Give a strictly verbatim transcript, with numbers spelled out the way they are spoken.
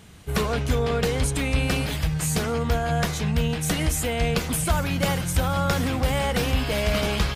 For Jordan Street, so much you need to say. I'm sorry that it's on her wedding day.